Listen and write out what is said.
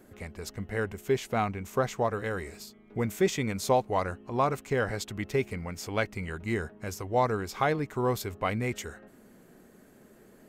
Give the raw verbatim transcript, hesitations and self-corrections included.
as compared to fish found in freshwater areas. When fishing in saltwater, a lot of care has to be taken when selecting your gear, as the water is highly corrosive by nature.